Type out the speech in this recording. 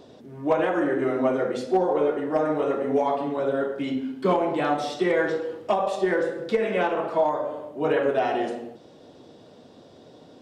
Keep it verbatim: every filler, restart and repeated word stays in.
whatever you're doing, whether it be sport, whether it be running, whether it be walking, whether it be going downstairs, upstairs, getting out of a car, whatever that is.